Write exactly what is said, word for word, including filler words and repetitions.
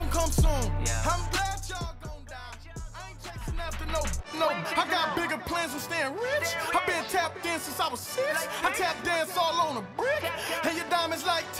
come soon. Yeah. I'm glad y'all gon' die. I ain't chasing after no, no. I got bigger plans than staying rich. I've been tapped in since I was six. I tap dance all on a brick, and your diamonds like